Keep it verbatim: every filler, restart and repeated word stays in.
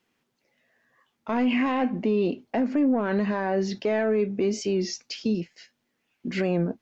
I had the everyone has Gary Busey's teeth dream.